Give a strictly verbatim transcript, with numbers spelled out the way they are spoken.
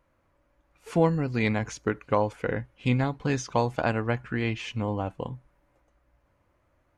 Formerly an expert golfer, he now plays golf at a recreational level.